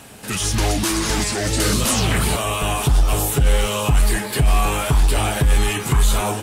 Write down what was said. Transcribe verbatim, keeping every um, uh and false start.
It's no mirrors, I feel like a god, got any bitch I